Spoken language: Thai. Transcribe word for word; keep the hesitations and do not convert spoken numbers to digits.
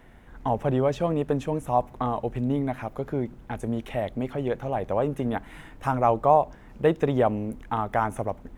อ๋อพอดีว่าช่วงนี้เป็นช่วงซอฟต์โอเพนนิ่งนะครับก็คืออาจจะมีแขกไม่ค่อยเยอะเท่าไหร่แต่ว่าจริงๆเนี่ยทางเราก็ได้เตรียมการสำหรับ